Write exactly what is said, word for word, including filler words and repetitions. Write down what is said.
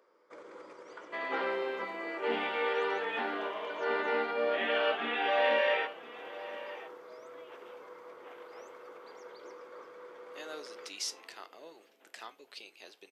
Yeah, that was a decent com- oh, the Combo King has been